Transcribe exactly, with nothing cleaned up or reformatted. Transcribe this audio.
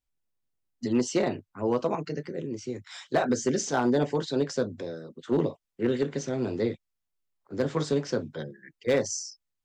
للنسيان، هو طبعا كده كده للنسيان. لا بس لسه عندنا فرصة نكسب آه، بطولة، غير غير كأس العالم للأندية. عندنا فرصة نكسب آه، كاس.